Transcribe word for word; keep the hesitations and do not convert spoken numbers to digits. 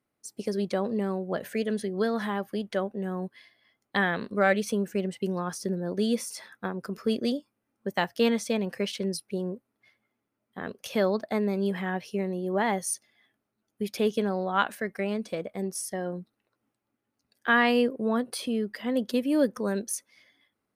because we don't know what freedoms we will have. We don't know. Um, we're already seeing freedoms being lost in the Middle East um, completely, with Afghanistan and Christians being um, killed. And then you have here in the U S, we've taken a lot for granted. And so I want to kind of give you a glimpse